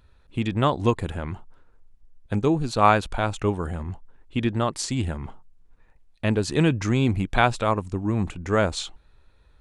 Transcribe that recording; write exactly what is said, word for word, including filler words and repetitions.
He did not look at him, and though his eyes passed over him, he did not see him, and as in a dream he passed out of the room to dress.